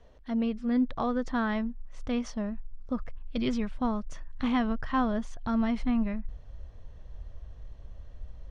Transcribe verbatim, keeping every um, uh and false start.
I made lint all the time. Stay, sir. Look, it is your fault. I have a callus on my finger.